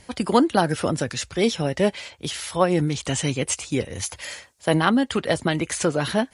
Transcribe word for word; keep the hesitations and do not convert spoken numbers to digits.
Die Grundlage für unser Gespräch heute. Ich freue mich, dass er jetzt hier ist. Sein Name tut erstmal nichts zur Sache.